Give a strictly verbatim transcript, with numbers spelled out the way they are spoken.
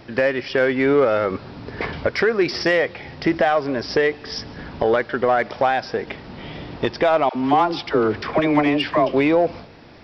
Today to show you um, a truly sick two thousand six Electroglide Classic. It's got a monster twenty-one inch front wheel.